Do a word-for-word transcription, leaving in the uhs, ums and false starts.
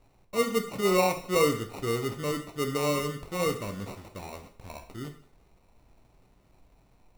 Overture after overture with notes the Lion Program, Missus Dye's party.